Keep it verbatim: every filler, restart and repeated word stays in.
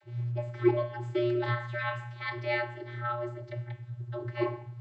It's kind of the same as giraffes can dance, and how is it different? Okay.